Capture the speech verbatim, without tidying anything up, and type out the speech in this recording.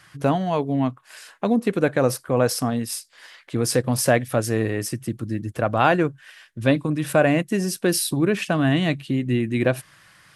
Então, alguma, algum tipo daquelas coleções que você consegue fazer esse tipo de, de trabalho, vem com diferentes espessuras também aqui de, de grafite